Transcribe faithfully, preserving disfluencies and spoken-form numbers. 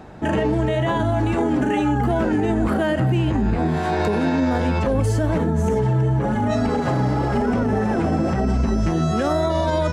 Remunerado ni un rincón, ni un jardín con mariposas.